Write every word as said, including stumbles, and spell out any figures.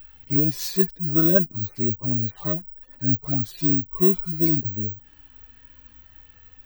He insisted relentlessly upon his heart and upon seeing proof of the interview.